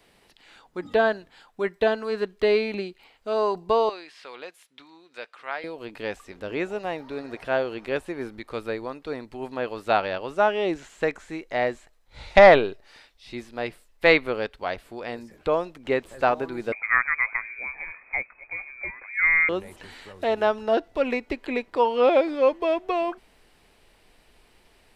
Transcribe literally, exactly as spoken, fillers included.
We're done. We're done with the daily. Oh boy. So let's do the cryo-regressive. The reason I'm doing the cryo-regressive is because I want to improve my Rosaria. Rosaria is sexy as hell. She's my favorite waifu, and don't get started with the and I'm not politically correct.